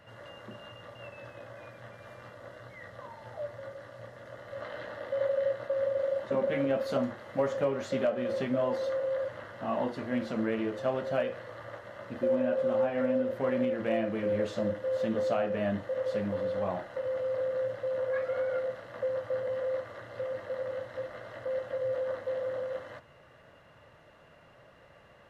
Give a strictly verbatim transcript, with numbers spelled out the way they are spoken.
So we're picking up some Morse code or C W signals, uh, also hearing some radio teletype. If we went up to the higher end of the forty meter band, we would hear some single sideband signals as well.